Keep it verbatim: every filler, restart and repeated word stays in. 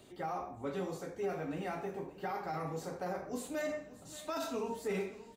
क्या वजह हो सकती है, अगर नहीं आते तो क्या कारण हो सकता है, उसमें स्पष्ट रूप से